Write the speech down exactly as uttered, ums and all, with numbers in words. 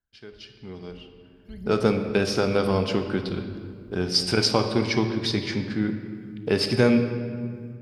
Dışarı çıkmıyorlar. Hı hı. Zaten beslenme falan çok kötü. E, stres faktörü çok yüksek çünkü eskiden